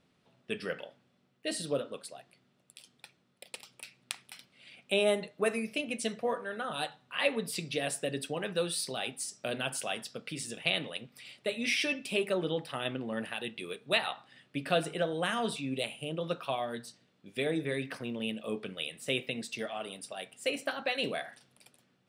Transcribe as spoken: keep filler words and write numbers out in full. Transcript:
the dribble. This is what it looks like. And whether you think it's important or not, I would suggest that it's one of those sleights, uh, not sleights, but pieces of handling, that you should take a little time and learn how to do it well, because it allows you to handle the cards very, very cleanly and openly and say things to your audience like, say stop anywhere.